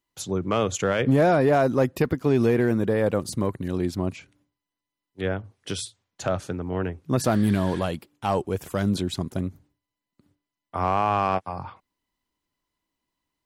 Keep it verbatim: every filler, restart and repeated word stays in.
absolute most, right? Yeah, yeah. Like typically later in the day, I don't smoke nearly as much. Yeah, just tough in the morning. Unless I'm, you know, like out with friends or something. Ah.